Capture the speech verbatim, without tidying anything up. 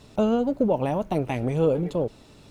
เออก็กูบอกแล้วว่าแต่งแต่งไปเหอะมันจบ